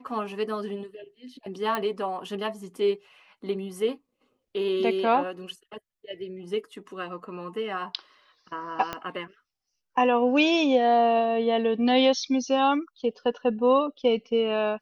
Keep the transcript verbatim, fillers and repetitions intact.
Quand je vais dans une nouvelle ville, j'aime bien aller dans j'aime bien visiter les musées et D'accord. heu, donc je sais pas s'il y a des musées que tu pourrais recommander à à à Berlin? Alors oui, il y a, il y a le Neues Museum qui est très très beau, qui a été euh,